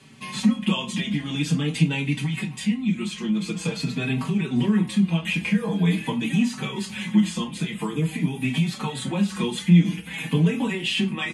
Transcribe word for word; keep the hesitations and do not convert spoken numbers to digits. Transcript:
Snoop Dogg's debut release in nineteen ninety-three continued a string of successes that included luring Tupac Shakur away from the East Coast, which some say further fueled the East Coast-West Coast feud. The label hit Suge Knight